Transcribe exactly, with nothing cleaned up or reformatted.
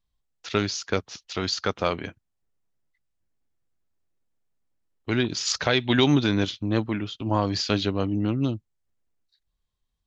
Travis Scott. Travis Scott abi. Böyle Sky Blue mu denir? Ne Blue'su mavisi acaba bilmiyorum da.